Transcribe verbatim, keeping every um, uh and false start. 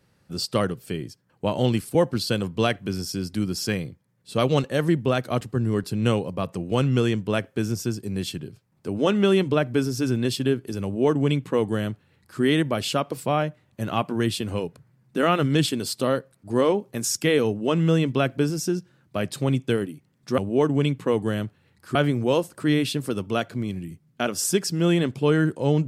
the startup phase, while only four percent of Black businesses do the same. So I want every Black entrepreneur to know about the one million Black Businesses Initiative. The one million Black Businesses Initiative is an award-winning program created by Shopify and Operation Hope. They're on a mission to start, grow, and scale one million Black businesses by twenty thirty. An award-winning program driving wealth creation for the Black community. Out of six million employer-owned